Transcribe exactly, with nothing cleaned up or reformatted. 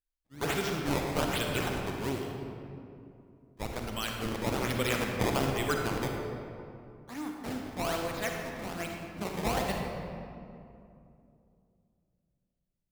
This isn't the exception, this is the rule. Welcome to my rule. Anybody have a favorite number? I don't think so. It's actually funny. No, why?